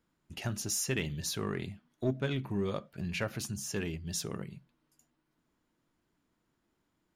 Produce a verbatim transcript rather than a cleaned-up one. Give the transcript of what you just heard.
In Kansas City, Missouri, Opel grew up in Jefferson City, Missouri.